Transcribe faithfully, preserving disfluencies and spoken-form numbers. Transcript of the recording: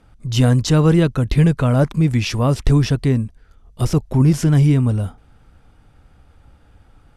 ज्यांच्यावर या कठीण काळात मी विश्वास ठेवू शकेन असं कुणीच नाहीये मला.